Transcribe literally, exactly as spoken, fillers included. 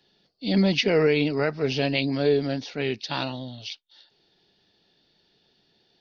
Imagery representing movement through tunnels.